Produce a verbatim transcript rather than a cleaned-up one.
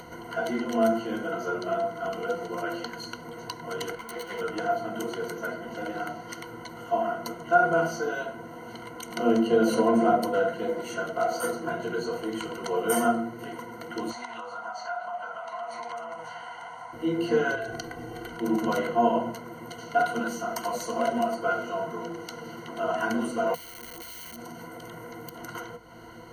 تحلیل اومد که به نظر من عمل مبارکی هست. آقای خطابی حتما توضیحات تکمیل‌تری هم خواهند داد. در بحث که سوال فرمودن که دیشب بحث از پنجره اضافه شد تو بالای من یک توضیح لازم هست که حتما خدمتتون عرض کنم. این که اروپایی‌ها نتونستن خواسته های ما از برجام رو هنوز برای